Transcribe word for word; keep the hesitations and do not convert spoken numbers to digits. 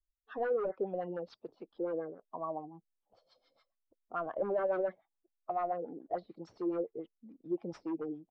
Hayal marathon in this particular one. Um, um, in the one, um, as you can see, it, you can see the